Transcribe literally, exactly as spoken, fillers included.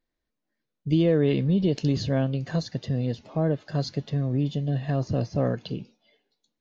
The area immediately surrounding Saskatoon is part of Saskatoon Regional Health Authority.